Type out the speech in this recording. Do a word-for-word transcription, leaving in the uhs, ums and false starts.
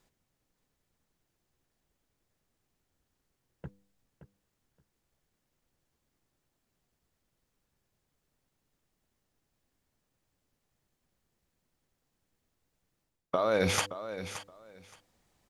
Bah ouais, bah ouais.